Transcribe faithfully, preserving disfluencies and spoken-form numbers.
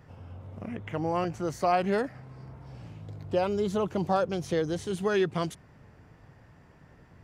All right, come along to the side here. Down in these little compartments here, this is where your pumps